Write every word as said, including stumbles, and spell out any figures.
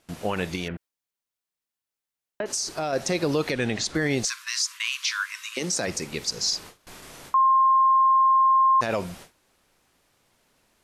on a D M. Let's uh, take a look at an experience of this nature and the insights it gives us. That'll